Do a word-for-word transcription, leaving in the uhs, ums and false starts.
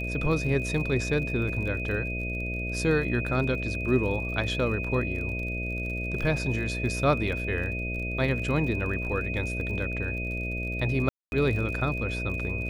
Suppose he had simply said to the conductor, "Sir, your conduct is brutal, I shall report you." The passengers who saw the affair might have joined in a report against the conductor, and he might really have accomplished something